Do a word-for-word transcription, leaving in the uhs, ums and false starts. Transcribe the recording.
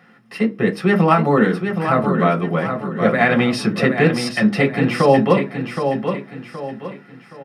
Tidbits. We have a lot more to we have a lot cover, by the way. We have Adam East of Tidbits and Take Control book.